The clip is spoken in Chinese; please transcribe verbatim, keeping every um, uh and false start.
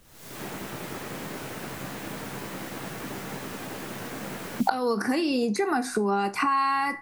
呃，我可以这么说，他